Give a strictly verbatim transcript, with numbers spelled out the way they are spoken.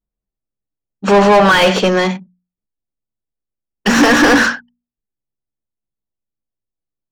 Vovô Mike, né?